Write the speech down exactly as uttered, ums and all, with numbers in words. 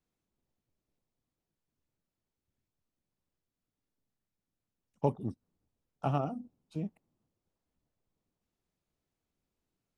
Ok. Ajá, sí.